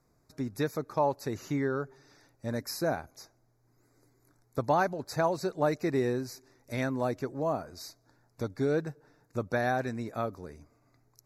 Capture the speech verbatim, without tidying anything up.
be difficult to hear and accept. The Bible tells it like it is and like it was, the good, the bad, and the ugly.